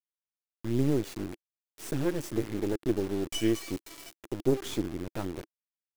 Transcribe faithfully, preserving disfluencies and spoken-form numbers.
ꯃꯤꯑꯣꯏꯁꯤꯡ ꯁꯍꯔ ꯑꯁꯤꯗ ꯍꯦꯟꯒꯠꯂꯛꯂꯤꯕ ꯔꯣꯗ ꯔꯦꯁꯀꯤ ꯊꯧꯗꯣꯛꯁꯤꯡꯒꯤ ꯃꯇꯥꯡꯗ